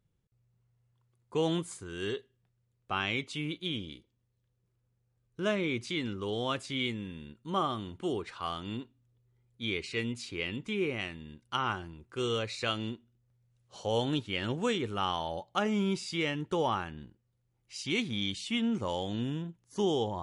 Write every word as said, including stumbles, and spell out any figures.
公祠，白居易。泪尽罗巾梦不成，夜深前殿暗歌声。红颜未老恩先断，斜倚熏笼坐